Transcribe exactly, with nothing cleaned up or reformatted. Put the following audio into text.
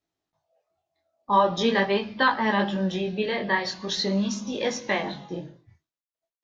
Oggi la vetta è raggiungibile da escursionisti esperti.